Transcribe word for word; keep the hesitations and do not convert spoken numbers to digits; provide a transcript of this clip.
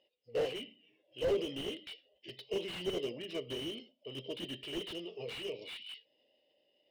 Barry, Loudon Lake, est originaire de Weaver Bay, dans le comté de Clayton en Géorgie.